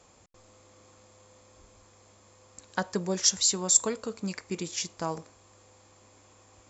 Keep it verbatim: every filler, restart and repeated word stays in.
а ты больше всего сколько книг перечитал